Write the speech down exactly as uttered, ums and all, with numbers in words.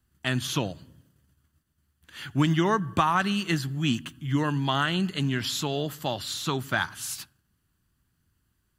and soul. When your body is weak, your mind and your soul fall so fast.